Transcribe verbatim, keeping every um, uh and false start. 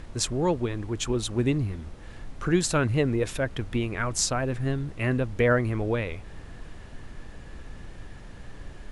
This whirlwind which was within him produced on him the effect of being outside of him and of bearing him away.